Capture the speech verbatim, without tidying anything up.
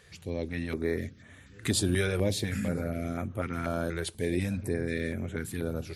Todo aquello que, que sirvió de base para, para el expediente de, vamos a decir, de la